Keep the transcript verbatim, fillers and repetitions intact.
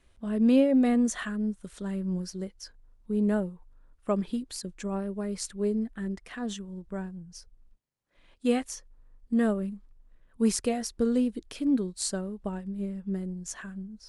By mere men's hands the flame was lit, we know, from heaps of dry waste whin and casual brands. Yet, knowing, we scarce believe it kindled so by mere men's hands.